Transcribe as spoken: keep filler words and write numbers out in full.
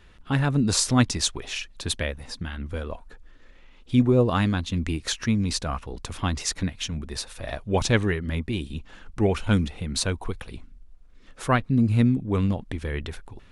I haven't the slightest wish to spare this man Verloc. He will, I imagine, be extremely startled to find his connection with this affair, whatever it may be, brought home to him so quickly. Frightening him will not be very difficult.